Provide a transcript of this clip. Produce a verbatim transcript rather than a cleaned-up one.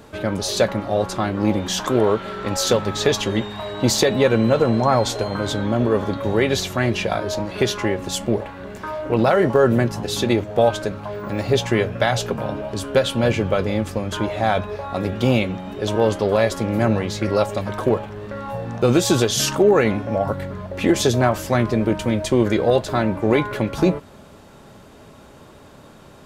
Become the second all-time leading scorer in Celtics history, he set yet another milestone as a member of the greatest franchise in the history of the sport. What Larry Bird meant to the city of Boston and the history of basketball is best measured by the influence he had on the game, as well as the lasting memories he left on the court. Though this is a scoring mark, Pierce is now flanked in between two of the all-time great complete